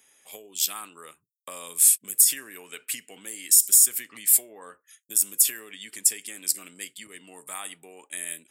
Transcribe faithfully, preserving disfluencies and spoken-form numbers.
whole genre of material that people made specifically for this material that you can take in is going to make you a more valuable and